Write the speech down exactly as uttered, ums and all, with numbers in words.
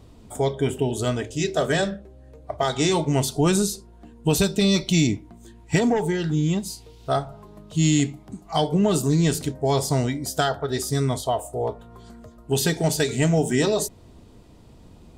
A foto que eu estou usando aqui, tá vendo? Apaguei algumas coisas. Você tem aqui remover linhas, tá? Que algumas linhas que possam estar aparecendo na sua foto, você consegue removê-las.